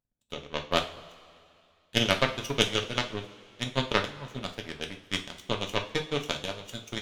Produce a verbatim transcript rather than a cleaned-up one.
Todos los brazos. En la parte superior de la cruz encontraremos una serie de vitrinas con los objetos hallados en su